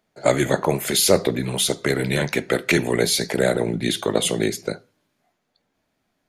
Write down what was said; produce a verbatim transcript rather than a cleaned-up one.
Aveva confessato di non sapere neanche perché volesse creare un disco da solista.